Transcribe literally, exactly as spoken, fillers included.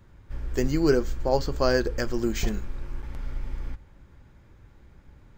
then you would have falsified evolution.